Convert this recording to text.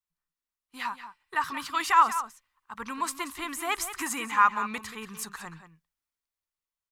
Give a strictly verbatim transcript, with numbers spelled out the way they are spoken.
Ja, lach mich ruhig aus. Aber du musst den Film selbst gesehen haben, um mitreden zu können.